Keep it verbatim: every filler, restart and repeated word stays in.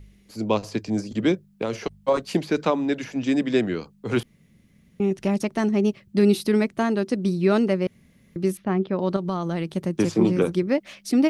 Sizin bahsettiğiniz gibi. Yani şu an kimse tam ne düşüneceğini bilemiyor. Öyle Evet, gerçekten hani dönüştürmekten de öte bir yön de ve biz sanki oda bağlı hareket edecekmişiz Kesinlikle. gibi. Şimdi